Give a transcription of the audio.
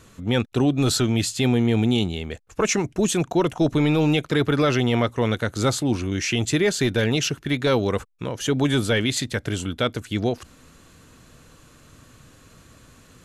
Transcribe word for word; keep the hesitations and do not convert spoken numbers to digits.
обмен трудносовместимыми мнениями. Впрочем, Путин коротко упомянул некоторые предложения Макрона как заслуживающие интереса и дальнейших переговоров, но все будет зависеть от результатов его